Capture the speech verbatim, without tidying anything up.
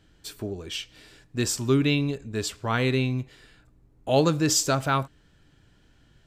It's foolish. This looting, this rioting, all of this stuff out